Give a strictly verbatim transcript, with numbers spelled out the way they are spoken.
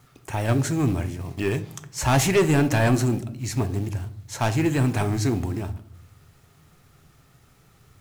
다양성은 말이죠. 예. 사실에 대한 다양성은 있으면 안 됩니다. 사실에 대한 다양성은 뭐냐?